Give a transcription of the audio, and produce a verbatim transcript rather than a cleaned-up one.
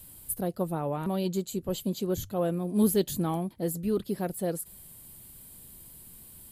strajkowała. Moje dzieci poświęciły szkołę muzyczną, zbiórki harcerskie.